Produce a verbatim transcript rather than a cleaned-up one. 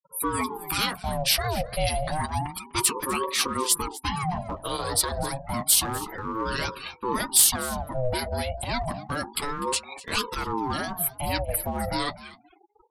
Yeah, sure, P J Garland. It's a great choice. That's the number guys. I like that song area. That song would be like you and Baptist. I got a laugh, yeah, before that.